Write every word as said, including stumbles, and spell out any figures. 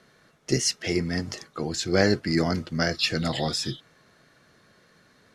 This payment goes well beyond my generosity.